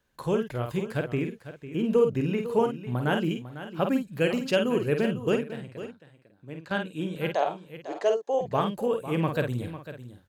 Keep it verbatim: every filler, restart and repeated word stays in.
ᱠᱷᱚᱞ ᱴᱨᱟᱯᱷᱤᱠ ᱠᱷᱟᱹᱛᱤᱨ ᱤᱧ ᱫᱚ ᱫᱤल्ᱞᱤ ᱠᱷᱚᱱ ᱢᱟᱱᱟᱞᱤ ᱦᱟᱹᱵᱤᱡ ᱜᱟᱹᱰᱤ ᱪᱟᱹᱞᱩ ᱨᱮᱵᱮᱱ ᱵᱟᱹᱧ ᱛᱟᱦᱮᱸ ᱠᱟᱱᱟ, ᱢᱮᱱᱠᱷᱟᱱ ᱤᱧ ᱮᱴᱟᱜ ᱵᱤᱠᱚᱞᱯᱚ ᱵᱟᱝ ᱠᱚ ᱮᱢ ᱟᱠᱟᱫᱤᱧᱟ ᱾